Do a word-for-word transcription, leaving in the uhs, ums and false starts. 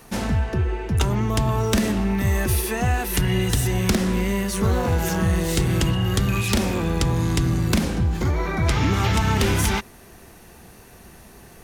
I'm all in if everything is right.